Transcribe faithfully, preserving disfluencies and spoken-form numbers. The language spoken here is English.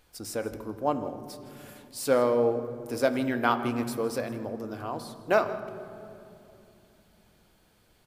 instead of the group one molds. So does that mean you're not being exposed to any mold in the house? No.